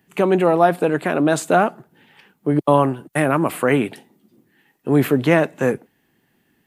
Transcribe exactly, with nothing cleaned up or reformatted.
come into our life that are kind of messed up, we're going, man, I'm afraid. And we forget that